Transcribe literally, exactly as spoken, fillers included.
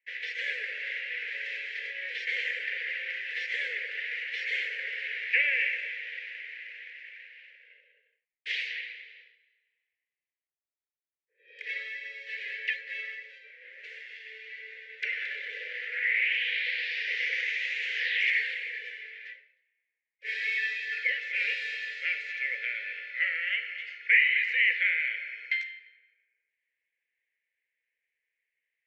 Lazy hand.